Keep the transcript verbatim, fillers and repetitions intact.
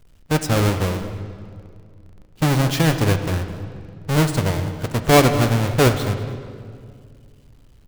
That's how we'll vote. He was enchanted at that, most of all at the thought of having a horse.